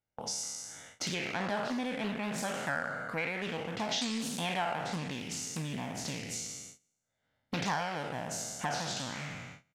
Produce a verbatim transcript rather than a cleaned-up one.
to give undocumented immigrants like her greater legal protections and opportunities in the United States. Natalia Lopez has her story.